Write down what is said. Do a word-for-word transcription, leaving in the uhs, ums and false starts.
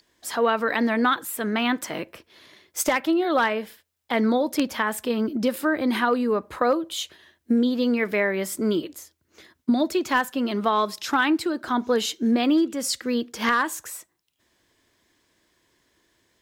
however, and they're not semantic. Stacking your life and multitasking differ in how you approach meeting your various needs. Multitasking involves trying to accomplish many discrete tasks